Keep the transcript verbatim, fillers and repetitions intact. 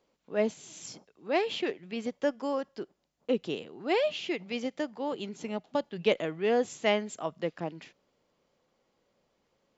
where's where should visitor go to okay where should visitor go in Singapore to get a real sense of the country